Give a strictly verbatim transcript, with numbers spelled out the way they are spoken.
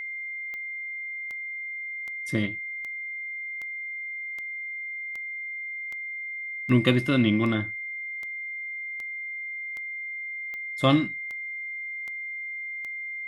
Sí, nunca he visto ninguna. Son,